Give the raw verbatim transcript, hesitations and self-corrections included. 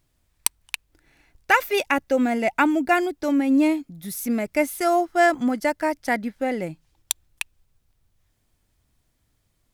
Tafi-Atome le Amuganu tome nye du si me kesewo ƒe modzakatsaɖiƒe le.